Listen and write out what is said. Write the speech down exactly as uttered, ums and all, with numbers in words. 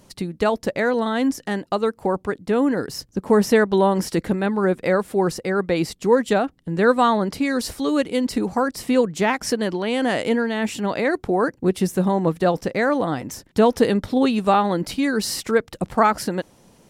to Delta Airlines and other corporate donors. The Corsair belongs to Commemorative Air Force Air Base, Georgia, and their volunteers flew it into Hartsfield-Jackson Atlanta International Airport, which is the home of Delta Airlines. Delta employee volunteers stripped approximately